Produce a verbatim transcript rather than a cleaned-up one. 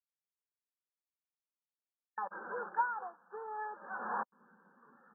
You got it, dude.